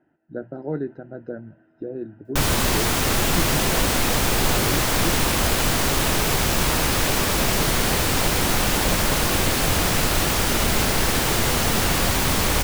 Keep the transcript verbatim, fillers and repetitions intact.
La parole est à Madame Yaël Braun-Pivet.